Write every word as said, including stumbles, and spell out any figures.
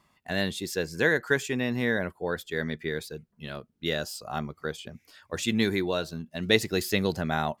And then she says, is there a Christian in here? And of course, Jeremy Pierce said, you know, yes, I'm a Christian. Or she knew he was and, and basically singled him out